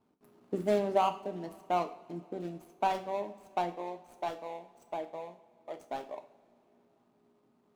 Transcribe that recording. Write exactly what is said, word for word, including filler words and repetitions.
His name is often misspelt, including Spiegel, Spiegel, Spiegel, Spiegel, or Spiegel.